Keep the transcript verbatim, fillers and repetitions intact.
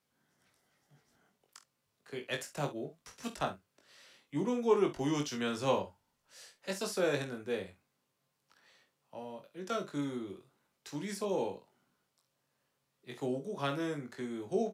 그 애틋하고 풋풋한 이런 거를 보여주면서 했었어야 했는데 어 일단 그 둘이서 이렇게 오고 가는 그 호흡